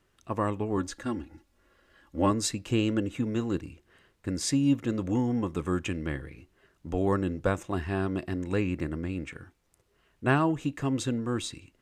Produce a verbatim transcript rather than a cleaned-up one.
of our Lord's coming. Once he came in humility, conceived in the womb of the Virgin Mary, born in Bethlehem and laid in a manger. Now he comes in mercy,